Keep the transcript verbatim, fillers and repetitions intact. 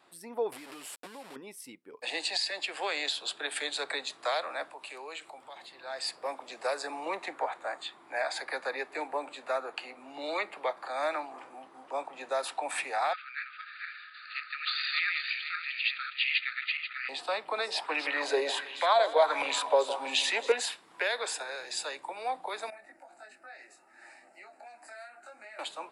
desenvolvidos no município. A gente incentivou isso, os prefeitos acreditaram, né, porque hoje compartilhar esse banco de dados é muito importante, né? A Secretaria tem um banco de dados aqui muito bacana, um, um banco de dados confiável, né? Então, aí, quando a gente disponibiliza isso para a Guarda Municipal dos municípios, eles pegam essa, isso aí como uma coisa muito importante para eles. E o contrário também, nós estamos